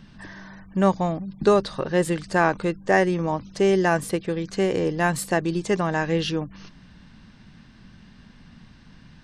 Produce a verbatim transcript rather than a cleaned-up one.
n'auront d'autres résultats que d'alimenter l'insécurité et l'instabilité dans la région.